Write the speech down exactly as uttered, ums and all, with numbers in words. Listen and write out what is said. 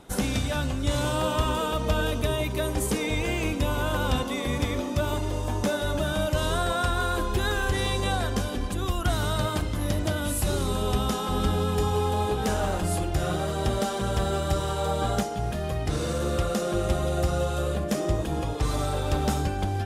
Siangnya bagaikan singa di rimba, pemerah keringat curah tenaga.